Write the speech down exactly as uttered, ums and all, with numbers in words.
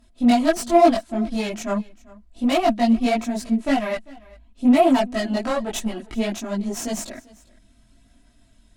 He may have stolen it from Pietro. He may have been Pietro's confederate. He may have been the go-between of Pietro and his sister.